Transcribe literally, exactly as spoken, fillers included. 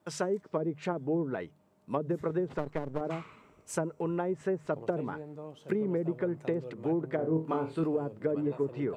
व्यावसायिक परीक्षा बोर्डलाई मध्य प्रदेश सरकारद्वारा सन् उन्नाइस सय सत्तर मा प्री मेडिकल टेस्ट बोर्डका रूपमा सुरुवात गरिएको थियो।